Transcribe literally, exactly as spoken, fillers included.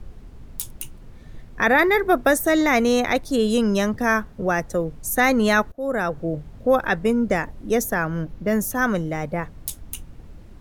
A ranar Babbar Sallah ne ake yin yanka, wato saniya ko rago ko abin da ya samu don samun lada.